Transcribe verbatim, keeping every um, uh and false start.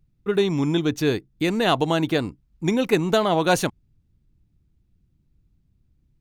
രുടെയും മുന്നിൽ വെച്ച് എന്നെ അപമാനിക്കാൻ നിങ്ങൾക്ക് എന്താണ് അവകാശം?